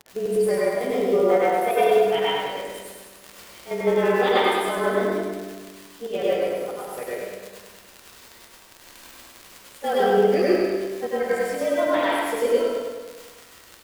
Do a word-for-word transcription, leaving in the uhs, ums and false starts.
These are the people that are saved by others. And then our last one, here. So we group the first two and the last two.